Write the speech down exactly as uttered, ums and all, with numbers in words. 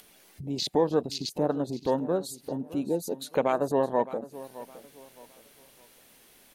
Disposa de cisternes i tombes antigues excavades a la roca.